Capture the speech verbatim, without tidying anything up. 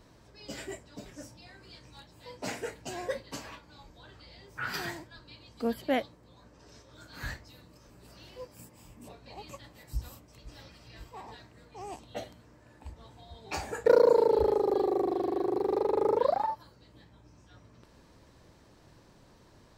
Go to bed.